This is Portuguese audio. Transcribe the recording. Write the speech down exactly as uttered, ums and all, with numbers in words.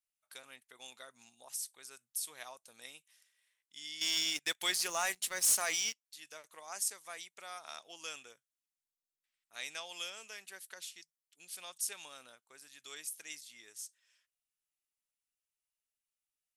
bacana, a gente pegou um lugar, nossa, coisa surreal também. E depois de lá a gente vai sair de, da Croácia, vai ir para Holanda. Aí na Holanda a gente vai ficar acho que um final de semana, coisa de dois, três dias.